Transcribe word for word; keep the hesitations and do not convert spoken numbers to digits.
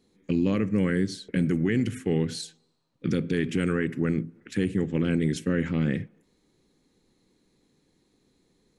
a lot of noise, and the wind force that they generate when taking off or landing is very high.